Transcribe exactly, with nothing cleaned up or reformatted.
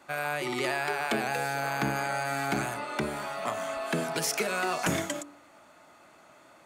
Uh, yeah. Uh, let's go. Uh.